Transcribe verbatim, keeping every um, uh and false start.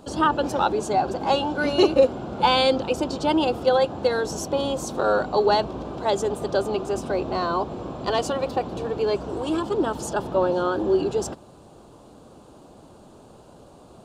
This happened, so obviously I was angry. And I said to Jenny, I feel like there's a space for a web presence that doesn't exist right now. And I sort of expected her to be like, we have enough stuff going on. Will you just